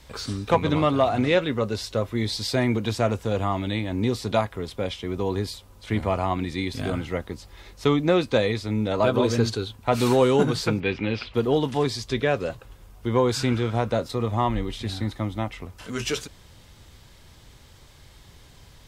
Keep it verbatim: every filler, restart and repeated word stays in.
Copy the Mudlark and the Everly Brothers stuff we used to sing, but just add a third harmony, and Neil Sedaka especially, with all his three-part yeah. harmonies he used to yeah. do on his records. So in those days, and uh, like Robin Sisters had the Roy Orbison business, but all the voices together, we've always seemed to have had that sort of harmony, which just yeah. seems comes naturally. It was just